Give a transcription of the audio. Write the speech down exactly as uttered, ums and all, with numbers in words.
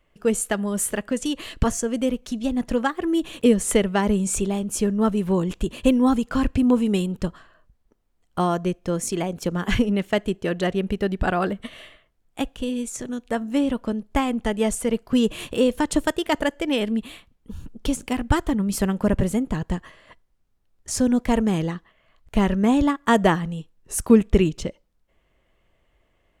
questa mostra, così posso vedere chi viene a trovarmi e osservare in silenzio nuovi volti e nuovi corpi in movimento. Ho detto silenzio, ma in effetti ti ho già riempito di parole. È che sono davvero contenta di essere qui e faccio fatica a trattenermi. Che sgarbata, non mi sono ancora presentata. Sono Carmela, Carmela Adani, scultrice.